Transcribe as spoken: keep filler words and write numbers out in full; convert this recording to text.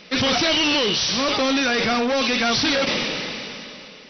For seven months. Not only that he can walk, he can see.